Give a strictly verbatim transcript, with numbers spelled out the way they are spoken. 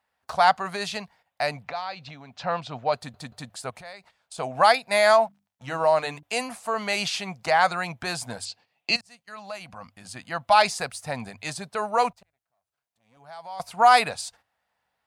Clapper Vision and guide you in terms of what to do, okay? So right now, you're on an information gathering business. Is it your labrum? Is it your biceps tendon? Is it the rotator cuff? Do you have arthritis?